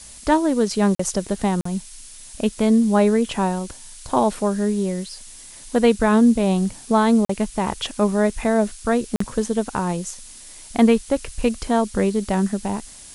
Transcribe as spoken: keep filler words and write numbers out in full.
Dolly was youngest of the family, a thin, wiry child, tall for her years, with a brown bang lying like a thatch over a pair of bright, inquisitive eyes, and a thick pigtail braided down her back.